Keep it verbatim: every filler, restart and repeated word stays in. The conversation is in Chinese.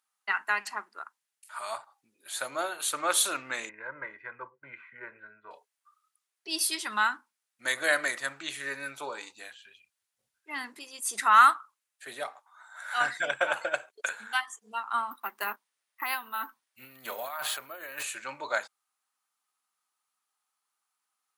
两道差不多。好，什么什么是每人每天都必须认真做？必须什么？每个人每天必须认真做的一件事情。嗯，必须起床。睡觉。哦，行吧，行吧，嗯，好的。还有吗？嗯，有啊，什么人始终不敢